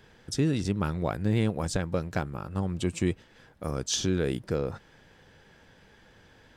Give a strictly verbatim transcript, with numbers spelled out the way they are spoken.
其实已经蛮晚，那天晚上也不能干嘛，那我们就去呃吃了一个